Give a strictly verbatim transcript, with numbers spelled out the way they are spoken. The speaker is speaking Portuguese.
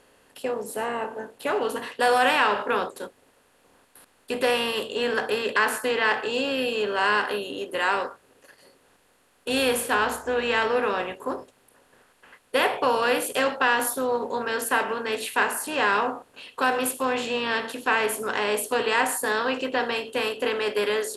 Que eu usava. Que eu uso. Da L'Oréal, pronto. Que tem e, ácido e, e, hidral. Isso, ácido hialurônico. Depois eu passo o meu sabonete facial com a minha esponjinha que faz é, esfoliação e que também tem tremedeiras